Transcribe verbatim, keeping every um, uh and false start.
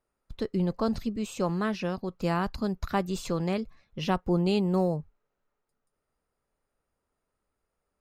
une contribution majeure au théâtre traditionnel japonais no.